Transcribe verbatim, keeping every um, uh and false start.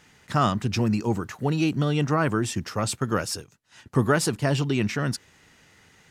com to join the over twenty-eight million drivers who trust Progressive. Progressive Casualty Insurance.